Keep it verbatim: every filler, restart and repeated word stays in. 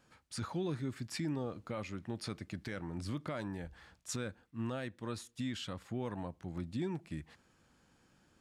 Психологи офіційно кажуть, ну це такий термін, звикання – це найпростіша форма поведінки,